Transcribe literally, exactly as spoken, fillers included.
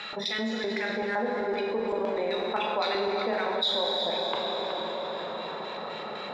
coscienza del cardinale Federico Borromeo, al quale dedicherà un software.